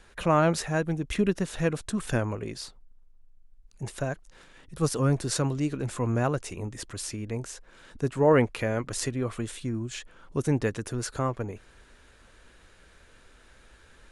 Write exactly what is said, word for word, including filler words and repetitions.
Grimes had been the putative head of two families. In fact, it was owing to some legal informality in these proceedings that Roaring Camp, a city of refuge, was indebted to his company.